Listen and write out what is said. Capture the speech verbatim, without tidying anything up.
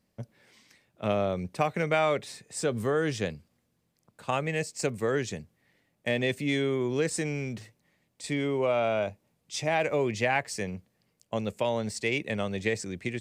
Um, talking about subversion, communist subversion. And if you listened to uh, Chad O. Jackson on the Fallen State and on the Jesse Lee Peterson